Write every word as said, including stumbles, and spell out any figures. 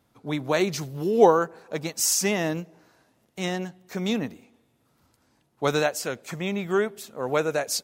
We wage war against sin in community. Whether that's a community group or whether that's